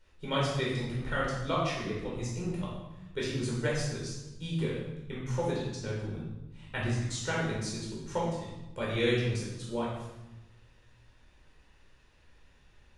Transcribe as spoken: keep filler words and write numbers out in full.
He might have lived in comparative luxury upon his income, but he was a restless, eager, improvident nobleman, and his extravagances were prompted by the urgings of his wife.